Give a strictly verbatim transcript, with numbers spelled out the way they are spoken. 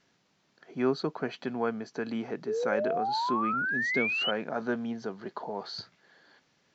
he also questioned why Mister lee had decided on suing instead of trying other means of recourse